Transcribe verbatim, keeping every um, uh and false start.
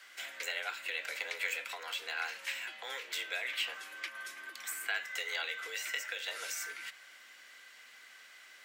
Vous allez voir que les Pokémon que je vais prendre en général ont du bulk, savent tenir les coups, c'est ce que j'aime aussi.